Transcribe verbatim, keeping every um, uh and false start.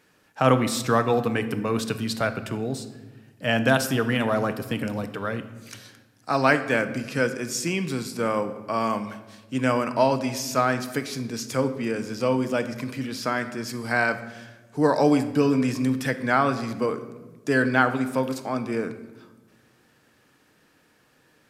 How do we struggle to make the most of these type of tools? And that's the arena where I like to think and I like to write. I like that because it seems as though, um, you know, in all these science fiction dystopias, there's always like these computer scientists who have, who are always building these new technologies, but they're not really focused on the